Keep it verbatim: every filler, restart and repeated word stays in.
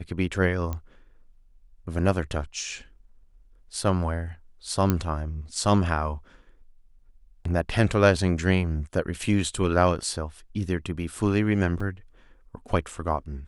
like a betrayal of another touch. Somewhere, sometime, somehow, in that tantalizing dream that refused to allow itself either to be fully remembered or quite forgotten.